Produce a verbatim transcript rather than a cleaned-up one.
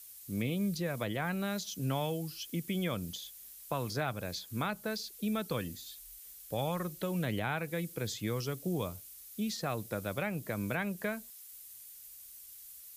Menja avellanes, nous i pinyons, pels arbres, mates i matolls. Porta una llarga i preciosa cua i salta de branca en branca